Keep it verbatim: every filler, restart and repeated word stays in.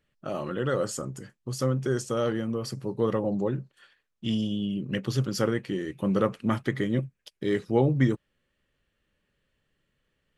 Ah, me alegra bastante. Justamente estaba viendo hace poco Dragon Ball y me puse a pensar de que cuando era más pequeño eh, jugaba un videojuego